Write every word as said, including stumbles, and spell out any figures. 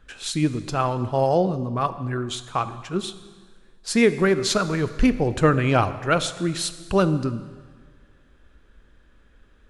See the town hall and the mountaineers' cottages. See a great assembly of people turning out, dressed resplendent